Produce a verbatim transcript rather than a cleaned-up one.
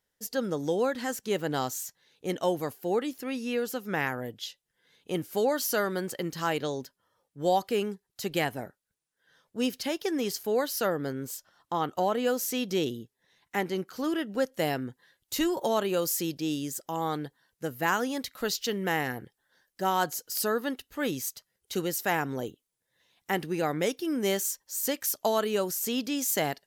wisdom the Lord has given us in over forty-three years of marriage, in four sermons entitled Walking Together. We've taken these four sermons on audio C D and included with them two audio C Ds on the valiant Christian man, God's servant priest to his family. And we are making this six audio C D set